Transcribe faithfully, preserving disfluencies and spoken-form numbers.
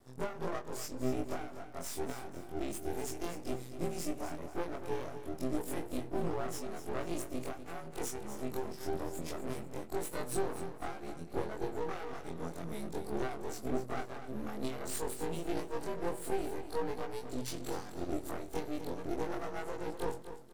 dando la possibilità ad appassionati, turisti e residenti di visitare quella che è a tutti gli effetti un'oasi naturalistica, anche se non riconosciuta ufficialmente. Questa zona, pari di quella del Romano, adeguatamente curata e sviluppata in maniera sostenibile, potrebbe offrire collegamenti ciclabili fra i territori della vallata del Torto.